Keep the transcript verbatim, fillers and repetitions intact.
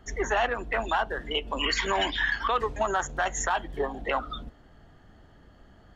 Se quiserem, eu não tenho nada a ver com isso. Não, todo mundo na cidade sabe que eu não tenho